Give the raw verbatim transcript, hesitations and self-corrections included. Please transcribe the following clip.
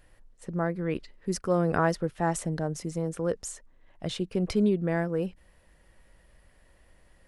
said Marguerite, whose glowing eyes were fastened on Suzanne's lips, as she continued merrily.